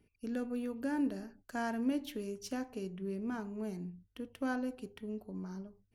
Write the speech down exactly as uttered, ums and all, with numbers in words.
I lobo Uganda kare me cwer cako i dwe me angwen tutwale ki tung kumalo.